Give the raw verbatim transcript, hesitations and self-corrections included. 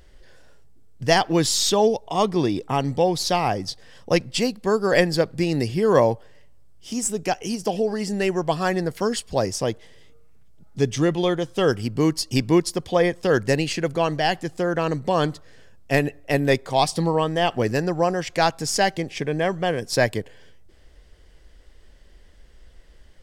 that was so ugly on both sides. Like, Jake Burger ends up being the hero. He's the guy. He's the whole reason they were behind in the first place. Like, the dribbler to third. He boots he boots the play at third. Then he should have gone back to third on a bunt, and and they cost him a run that way. Then the runner got to second, should have never been at second.